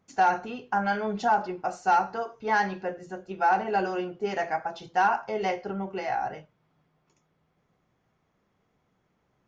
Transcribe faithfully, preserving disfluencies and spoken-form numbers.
Gli Stati hanno annunciato in passato piani per disattivare la loro intera capacità elettronucleare.